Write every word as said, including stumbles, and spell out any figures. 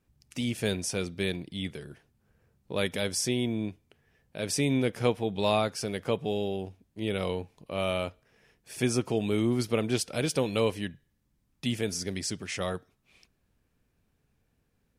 defense has been either. Like I've seen, I've seen a couple blocks and a couple, you know, uh, physical moves, but I'm just, I just don't know if your defense is going to be super sharp.